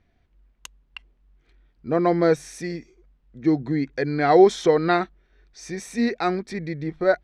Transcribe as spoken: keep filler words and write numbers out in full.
Nɔnɔme si dzogoe eneawo sɔ na sisi aŋutiɖiɖi ƒe